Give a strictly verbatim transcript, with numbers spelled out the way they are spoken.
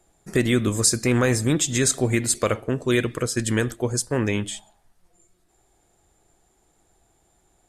Nesse período, você tem mais vinte dias corridos para concluir o procedimento correspondente.